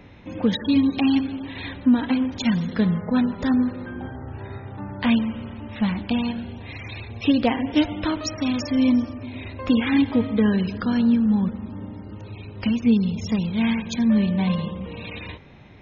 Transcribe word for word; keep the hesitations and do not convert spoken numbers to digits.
của riêng em mà anh chẳng cần quan tâm. Anh và em khi đã ghép tóc xe duyên thì hai cuộc đời coi như một. Cái gì xảy ra cho người này